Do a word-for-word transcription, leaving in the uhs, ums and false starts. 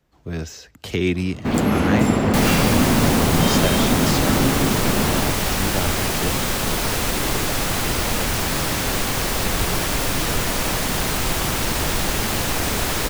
with Katie and I. Session